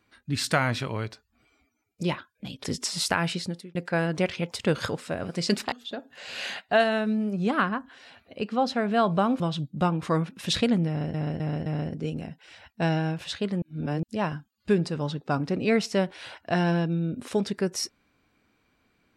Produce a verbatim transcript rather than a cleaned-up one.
die stage ooit? Ja, nee, de stage is natuurlijk uh, dertig jaar terug. Of uh, wat is het, vijf of zo? Um, ja, ik was er wel bang. was bang voor verschillende uh, dingen. Uh, verschillende uh, ja, punten was ik bang. Ten eerste um, vond ik het